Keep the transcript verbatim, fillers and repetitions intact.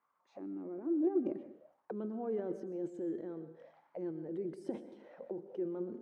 känna varandra mer. Man har ju alltså med sig en, en ryggsäck och man